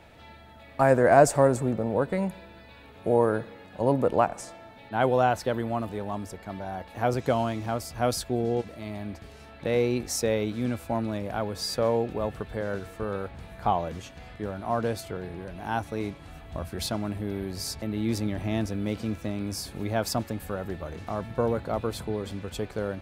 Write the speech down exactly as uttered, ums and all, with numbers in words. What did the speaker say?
Either as hard as we've been working, or a little bit less. I will ask every one of the alums that come back, how's it going, how's, how's school? And they say uniformly, I was so well prepared for college. If you're an artist or you're an athlete, or if you're someone who's into using your hands and making things, we have something for everybody. Our Berwick upper schoolers in particular